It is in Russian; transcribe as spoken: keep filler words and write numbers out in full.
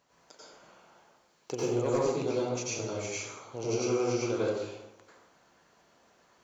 тренировки для начинающих жжж пять